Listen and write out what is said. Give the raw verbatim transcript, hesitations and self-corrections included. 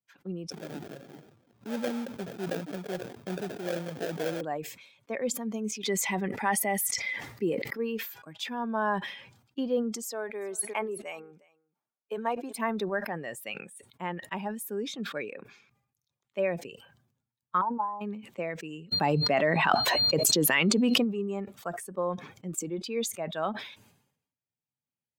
we need to get into it. Even if you don't think it's interfering with your daily life, there are some things you just haven't processed, be it grief or trauma, eating disorders, anything. It might be time to work on those things, and I have a solution for you. Therapy. Online therapy by BetterHelp. It's designed to be convenient, flexible, and suited to your schedule.